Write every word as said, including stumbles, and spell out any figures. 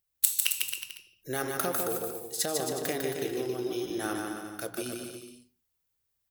Nam Kafur cawa mukene kilwongo ni nam Kabibi.